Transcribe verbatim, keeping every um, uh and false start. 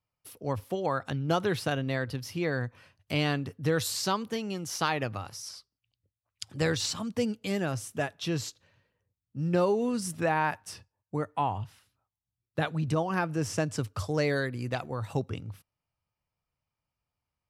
or four, another set of narratives here. And there's something inside of us. There's something in us that just knows that we're off, that we don't have this sense of clarity that we're hoping for.